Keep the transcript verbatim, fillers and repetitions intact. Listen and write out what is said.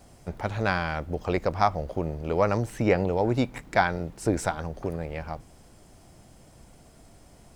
พัฒนาบุคลิกภาพของคุณหรือว่าน้ำเสียงหรือว่าวิธีการสื่อสารของคุณอะไรอย่างเงี้ยครับ